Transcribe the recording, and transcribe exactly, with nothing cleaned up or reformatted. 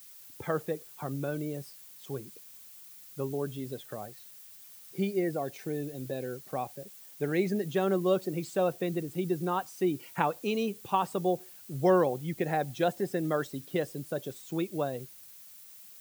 perfect, harmonious sweep. The Lord Jesus Christ. He is our true and better prophet. The reason that Jonah looks and he's so offended is he does not see how any possible world you could have justice and mercy kiss in such a sweet way